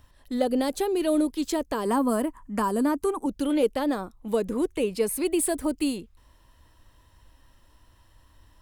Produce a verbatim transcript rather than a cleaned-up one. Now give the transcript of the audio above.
लग्नाच्या मिरवणुकीच्या तालावर दालनातून उतरून येताना वधू तेजस्वी दिसत होती.